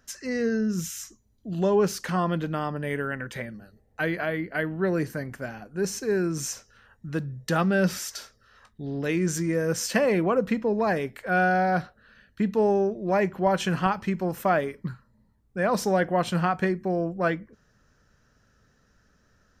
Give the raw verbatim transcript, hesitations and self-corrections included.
is lowest common denominator entertainment. I, I, I really think that. This is the dumbest, laziest, hey, what do people like? Uh, people like watching hot people fight. They also like watching hot people, like,